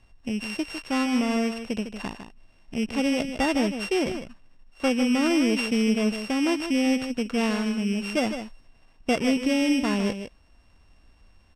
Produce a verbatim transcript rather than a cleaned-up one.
and six strong mowers to the cut, and cutting it better, too, for the mowing machine goes so much nearer to the ground than the fifth that we gain by it